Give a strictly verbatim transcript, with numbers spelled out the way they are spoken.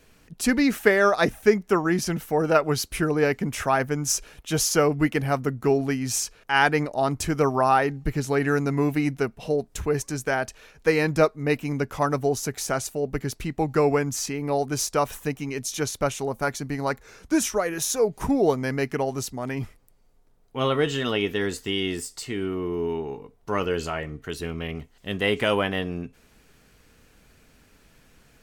To be fair, I think the reason for that was purely a contrivance, just so we can have the goalies adding onto the ride, because later in the movie, the whole twist is that they end up making the carnival successful because people go in seeing all this stuff, thinking it's just special effects and being like, this ride is so cool, and they make it all this money. Well, originally, there's these two brothers, I'm presuming, and they go in and